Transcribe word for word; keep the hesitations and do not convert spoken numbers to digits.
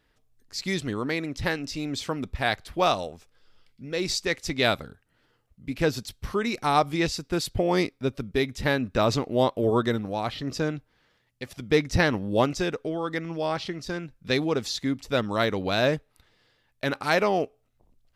excuse me, remaining ten teams from the Pac twelve may stick together, because it's pretty obvious at this point that the Big Ten doesn't want Oregon and Washington. If the Big Ten wanted Oregon and Washington, they would have scooped them right away. And I don't,